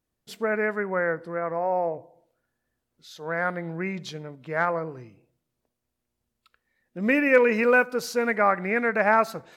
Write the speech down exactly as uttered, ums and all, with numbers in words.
spread everywhere throughout all the surrounding region of Galilee. Immediately he left the synagogue and he entered the house of